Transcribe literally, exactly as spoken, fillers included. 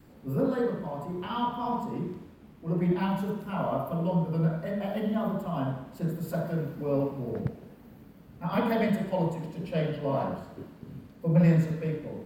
The Labour Party, our party, will have been out of power for longer than at any other time since the Second World War. Now, I came into politics to change lives for millions of people.